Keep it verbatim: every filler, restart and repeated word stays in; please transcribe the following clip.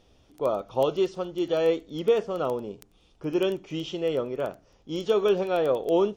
거짓 선지자의 입에서 나오니 그들은 귀신의 영이라 이적을 행하여 온